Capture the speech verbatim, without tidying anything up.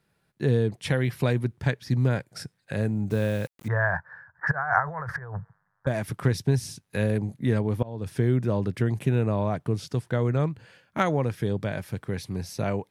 uh, cherry flavoured Pepsi Max. And uh, yeah, I, I want to feel better for Christmas, um, you know, with all the food, all the drinking and all that good stuff going on. I want to feel better for Christmas. So